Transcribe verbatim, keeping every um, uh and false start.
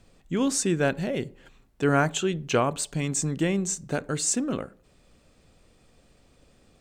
you will see that, hey, there are actually jobs, pains, and gains that are similar.